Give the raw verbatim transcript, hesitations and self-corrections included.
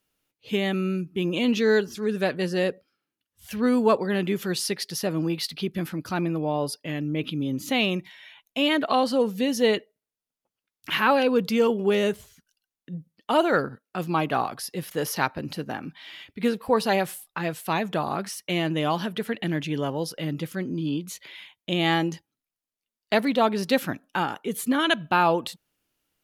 him being injured, through the vet visit, through what we're going to do for six to seven weeks to keep him from climbing the walls and making me insane, and also visit how I would deal with other of my dogs if this happened to them. Because of course I have I have five dogs and they all have different energy levels and different needs, and every dog is different. Uh, it's not about